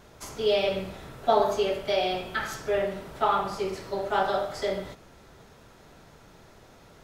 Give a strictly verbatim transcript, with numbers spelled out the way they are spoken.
The um, quality of the aspirin pharmaceutical products and